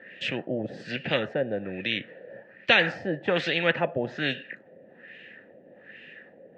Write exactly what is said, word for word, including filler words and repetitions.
出五十 percent 的努力，但是就是因为他不是